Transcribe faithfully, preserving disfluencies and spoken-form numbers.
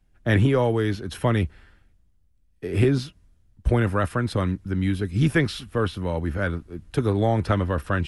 And he always, it's funny, his point of reference on the music, he thinks, first of all, we've had, it took a long time of our friendship